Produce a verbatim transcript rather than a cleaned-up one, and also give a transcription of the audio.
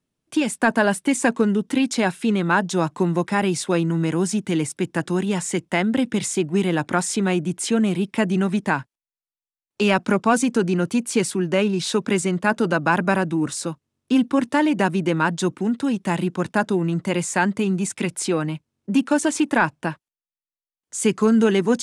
T è stata la stessa conduttrice a fine maggio a convocare i suoi numerosi telespettatori a settembre per seguire la prossima edizione ricca di novità. E a proposito di notizie sul Daily Show presentato da Barbara D'Urso, il portale davidemaggio punto it ha riportato un'interessante indiscrezione. Di cosa si tratta? Secondo le voci